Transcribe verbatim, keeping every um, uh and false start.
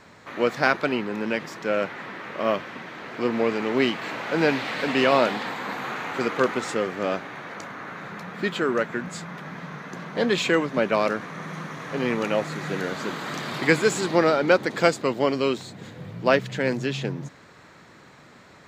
what's happening in the next uh, uh, little more than a week, and then and beyond, for the purpose of uh, future records, and to share with my daughter and anyone else who's interested. Because this is when I'm at the cusp of one of those life transitions.